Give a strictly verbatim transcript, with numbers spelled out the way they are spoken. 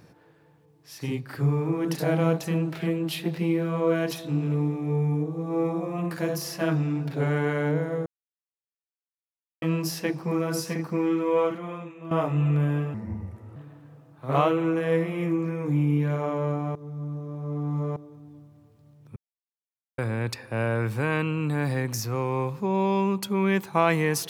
Sicut erat in principio et nunc et semper, in saecula saeculorum. Amen. Alleluia. Let heaven exult with highest